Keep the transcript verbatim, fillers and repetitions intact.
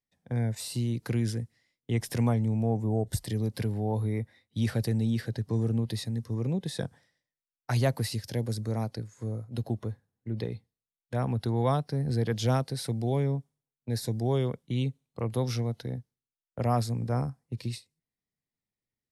е, всі кризи і екстремальні умови, обстріли, тривоги, їхати, не їхати, повернутися, не повернутися, а якось їх треба збирати в докупи людей. Да? Мотивувати, заряджати собою, не собою і продовжувати разом, да? якийсь